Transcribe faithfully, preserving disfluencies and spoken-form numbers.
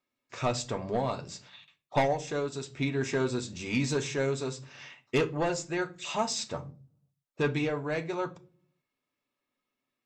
custom was. Paul shows us, Peter shows us, Jesus shows us. It was their custom to be a regular